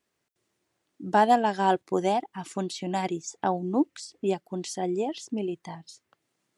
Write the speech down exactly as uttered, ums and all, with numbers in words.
Va delegar el poder a funcionaris eunucs i a consellers militars.